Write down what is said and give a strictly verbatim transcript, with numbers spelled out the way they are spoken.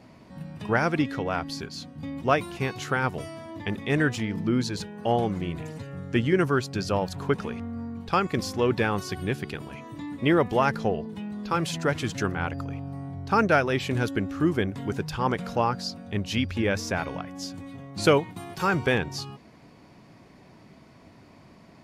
Gravity collapses, light can't travel, and energy loses all meaning. The universe dissolves quickly. Time can slow down significantly. Near a black hole, time stretches dramatically. Time dilation has been proven with atomic clocks and G P S satellites. So, time bends.